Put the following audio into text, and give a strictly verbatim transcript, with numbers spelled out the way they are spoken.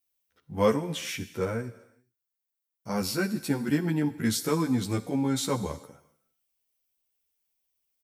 Ворон считает, а сзади тем временем пристала незнакомая собака.